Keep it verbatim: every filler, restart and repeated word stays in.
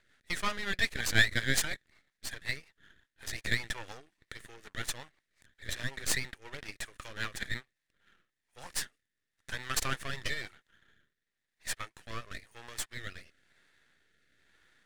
You find me ridiculous, eh, Cahusac? Said he, as he came to a halt before the Breton, whose anger seemed already to have gone out of him. What? Then must I find you? He spoke quietly, almost wearily.